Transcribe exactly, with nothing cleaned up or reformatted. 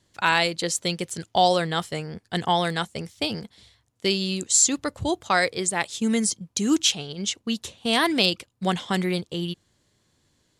I just think it's an all or nothing, an all or nothing thing. The super cool part is that humans do change. We can make one hundred eighty